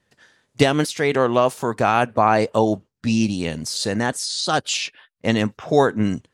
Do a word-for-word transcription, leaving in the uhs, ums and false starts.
demonstrate our love for God by obedience. And that's such an important